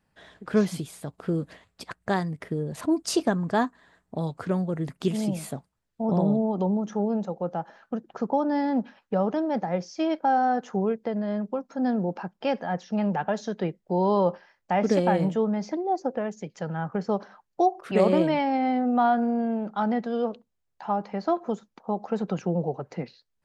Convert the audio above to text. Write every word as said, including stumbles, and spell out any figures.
그럴 수 그치. 있어. 그 약간 그 성취감과 어, 그런 거를 느낄 수 어, 있어. 어, 어, 너무, 너무 좋은 저거다. 그리고 그거는 여름에 날씨가 좋을 때는 골프는 뭐 밖에 나중엔 나갈 수도 있고, 날씨가 안 그래, 좋으면 실내에서도 할 수 있잖아. 그래서 꼭 그래. 여름에만 안 해도 다 돼서 그래서 더, 그래서 더 좋은 것 같아.